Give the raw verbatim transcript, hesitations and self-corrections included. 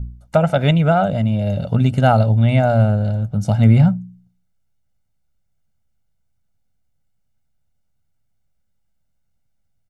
تعرف اغاني بقى يعني؟ قول لي كده على اغنيه تنصحني بيها.